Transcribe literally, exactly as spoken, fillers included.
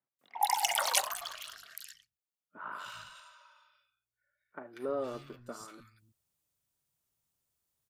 I love the sun.